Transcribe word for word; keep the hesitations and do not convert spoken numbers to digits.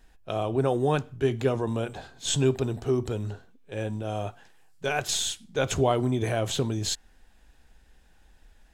Uh, we don't want big government snooping and pooping, and uh, that's that's why we need to have some of these